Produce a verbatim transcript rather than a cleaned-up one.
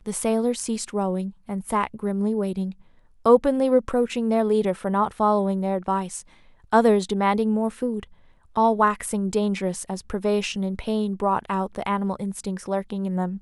The sailors ceased rowing and sat grimly waiting, openly reproaching their leader for not following their advice, others demanding more food, all waxing dangerous as privation and pain brought out the animal instincts lurking in them.